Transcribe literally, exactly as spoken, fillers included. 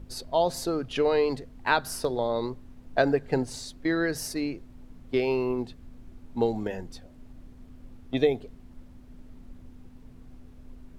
also joined Absalom, and the conspiracy gained momentum. You think